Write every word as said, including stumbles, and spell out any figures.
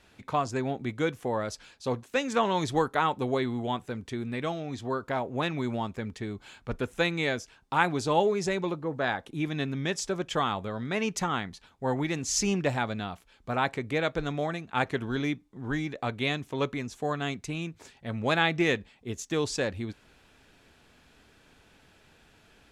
because they won't be good for us. So things don't always work out the way we want them to, and they don't always work out when we want them to. But the thing is, I was always able to go back, even in the midst of a trial. There were many times where we didn't seem to have enough, but I could get up in the morning, I could really read again Philippians four nineteen, and when I did, it still said he was